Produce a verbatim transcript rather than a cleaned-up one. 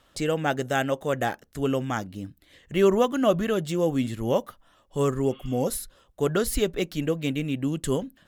ratiro mag dhano koda thuolo maggi. Riwruogno biro jiwo winjruok, horuok mos, kod osiep e kind ogendini duto,